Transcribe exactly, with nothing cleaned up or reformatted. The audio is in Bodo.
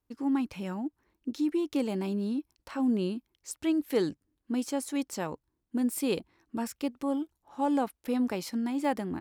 गु मायथाइयाव गिबि गेलेनायनि थावनि स्प्रिंफील्ड, मैसाचुसेट्सआव मोनसे बास्केटबल हल अफ फेम गायसननाय जादोंमोन।